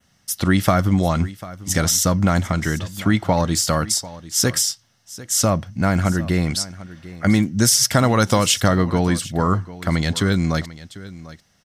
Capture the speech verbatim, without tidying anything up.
It's three, five, and one. He's got a sub nine hundred, three quality starts, six sub nine hundred games. I mean, this is kind of what I thought Chicago goalies were coming into it, and like